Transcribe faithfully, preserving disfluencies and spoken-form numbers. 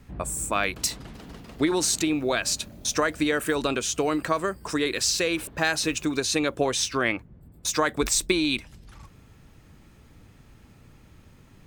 A fight. We will steam west, strike the airfield under storm cover, create a safe passage through the Singapore String. Strike with speed.